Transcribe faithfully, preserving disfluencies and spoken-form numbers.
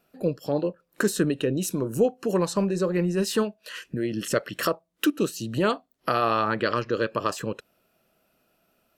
comprendre que ce mécanisme vaut pour l'ensemble des organisations. Il s'appliquera tout aussi bien à un garage de réparation auto.